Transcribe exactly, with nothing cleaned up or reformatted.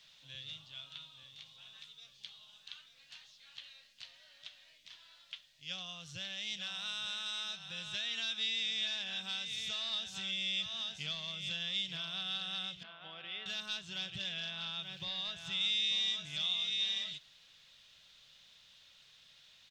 یا زینب به زینبی حساسی، یا زینب مرید حضرت عباسی، یا